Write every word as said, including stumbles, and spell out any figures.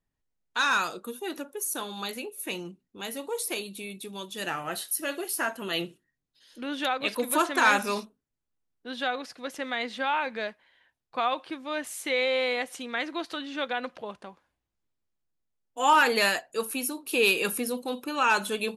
Ah, eu foi outra opção, mas enfim. Mas eu gostei de, de modo geral. Acho que você vai gostar também. Dos É jogos que você mais, confortável. dos jogos que você mais joga, qual que você, assim, mais gostou de jogar no Portal? Olha, eu fiz o quê? Eu fiz um compilado. Joguei